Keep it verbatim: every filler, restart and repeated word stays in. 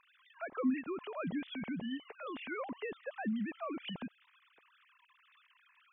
Comme les autres aura lieu ce jeudi, sur Orchestre animé par le fils de